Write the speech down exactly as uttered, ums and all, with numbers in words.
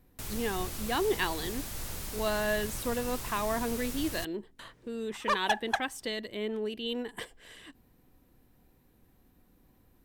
you know, young Ellen was sort of a power-hungry heathen who should not have been trusted in leading